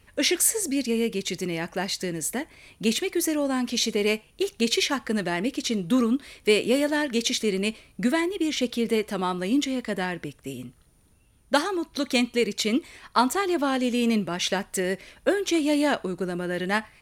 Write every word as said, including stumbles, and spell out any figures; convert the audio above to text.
Işıksız bir yaya geçidine yaklaştığınızda geçmek üzere olan kişilere ilk geçiş hakkını vermek için durun ve yayalar geçişlerini güvenli bir şekilde tamamlayıncaya kadar bekleyin. Daha mutlu kentler için Antalya Valiliği'nin başlattığı Önce Yaya uygulamalarına